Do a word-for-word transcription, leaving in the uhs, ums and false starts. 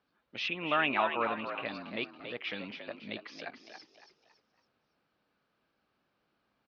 Machine learning algorithms can make predictions that make sense.